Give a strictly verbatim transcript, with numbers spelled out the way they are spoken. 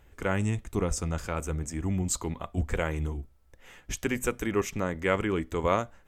krajine, ktorá sa nachádza medzi Rumunskom a Ukrajinou. štyridsaťtriročná Gavrilijtová